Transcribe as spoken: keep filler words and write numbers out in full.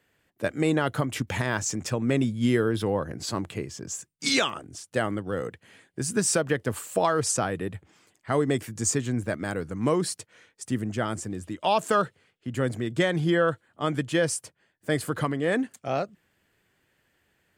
that may not come to pass until many years or, in some cases, eons down the road. This is the subject of Farsighted, How We Make the Decisions That Matter the Most. Steven Johnson is the author. He joins me again here on The Gist. Thanks for coming in. Uh,